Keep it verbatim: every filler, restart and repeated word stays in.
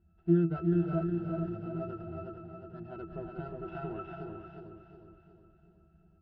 Fear that and had a profound power.